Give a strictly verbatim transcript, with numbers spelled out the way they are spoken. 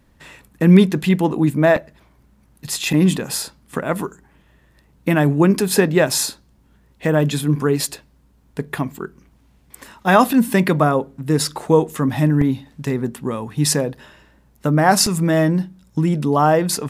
and meet the people that we've met, it's changed us forever. And I wouldn't have said yes had I just embraced the comfort. I often think about this quote from Henry David Thoreau. He said, "The mass of men lead lives of